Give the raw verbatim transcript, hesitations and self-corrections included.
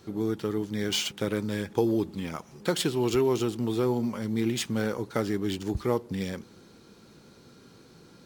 Były to również tereny południa. Tak się złożyło, że z muzeum mieliśmy okazję być dwukrotnie.